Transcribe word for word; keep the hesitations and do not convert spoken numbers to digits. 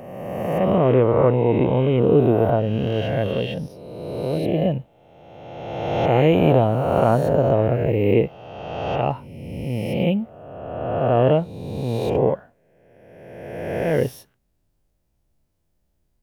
Audio recording will be only in Urdu without any English translations. Eden. Hari Iran France ka dawra kariye. Ah, ing, dawra, tour. Paris.